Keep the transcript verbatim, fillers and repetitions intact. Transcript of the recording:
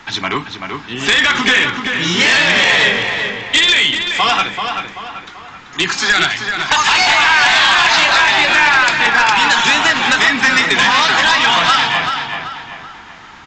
始まる始まる声楽ゲームイエーイ乾ファーハル理屈じゃないみんな全然全然できてない